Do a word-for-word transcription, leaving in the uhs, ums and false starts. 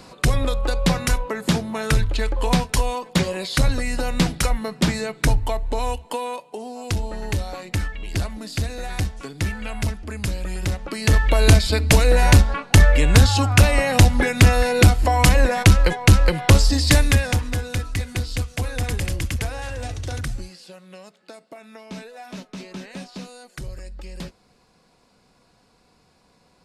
Cuando te pones perfume Dolce Coco, quieres salida, nunca me pides poco a poco. Uh, ay, mi damisela, terminamos el primero y rápido para la secuela. Tiene su callejón, viene de la favela, en, en posiciones donde le tiene secuela. Le gusta darle hasta el piso, no está pa' novela. No quiere eso de flores, quiere